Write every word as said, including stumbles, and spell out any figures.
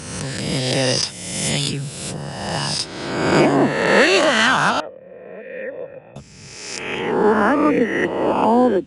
it. Thank you for that. All the